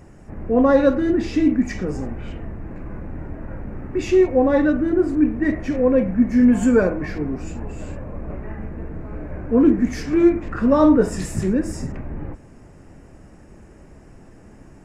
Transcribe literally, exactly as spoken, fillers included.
onayladığınız şey güç kazanır. Bir şeyi onayladığınız müddetçe ona gücünüzü vermiş olursunuz. Onu güçlü kılan da sizsiniz.